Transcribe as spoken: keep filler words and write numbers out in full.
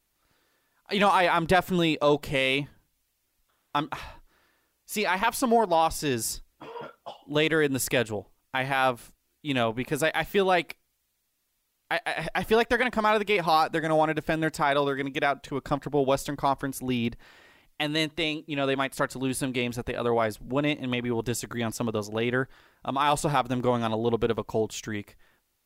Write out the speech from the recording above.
You know, I, I'm definitely okay. I'm see, I have some more losses later in the schedule. I have, you know, because I, I feel like I, I, I feel like they're going to come out of the gate hot. They're going to want to defend their title. They're going to get out to a comfortable Western Conference lead, and then think, you know, they might start to lose some games that they otherwise wouldn't, and maybe we'll disagree on some of those later. Um, I also have them going on a little bit of a cold streak.